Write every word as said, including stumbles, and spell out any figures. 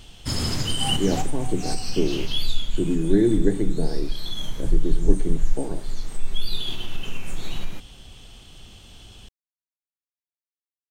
We are part of that soul, so we really recognize that it is working for us.